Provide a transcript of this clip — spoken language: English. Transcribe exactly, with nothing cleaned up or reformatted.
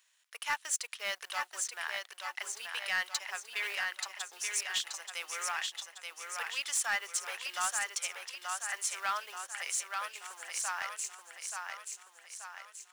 The Kaffirs declared the dog was mad, and we began to have very uncomfortable suspicions that they were right. But we decided to make a last attempt, and surrounding the place from all sides.